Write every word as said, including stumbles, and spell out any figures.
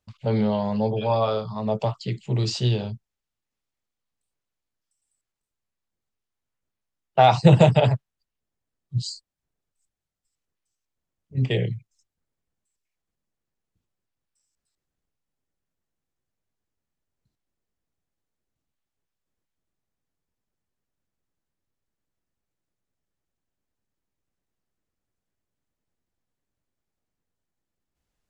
Même un endroit, euh, un appart qui est cool aussi. euh. Ah, ok.